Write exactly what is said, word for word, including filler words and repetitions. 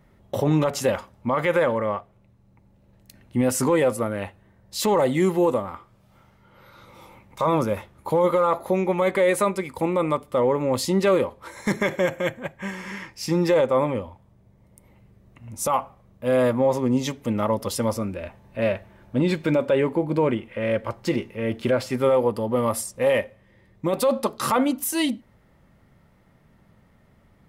根勝ちだよ。負けだよ、俺は。君はすごいやつだね。将来有望だな。頼むぜ。これから今後毎回餌の時こんなになってたら俺もう死んじゃうよ。死んじゃうよ、頼むよ。さあ、えー、もうすぐにじゅっぷんになろうとしてますんで、えー、にじゅっぷんになったら予告通り、えー、パッチリ、えー、切らせていただこうと思います。えー、まあちょっと噛みつい